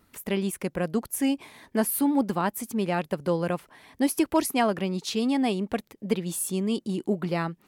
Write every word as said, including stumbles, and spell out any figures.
австралийской продукции на сумму двадцать миллиардов долларов, но с тех пор снял ограничения на импорт древесины и угля.